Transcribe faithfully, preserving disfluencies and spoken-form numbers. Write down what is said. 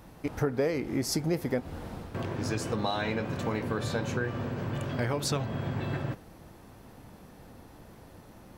per day is significant. Is this the mine of the twenty-first century? I hope so.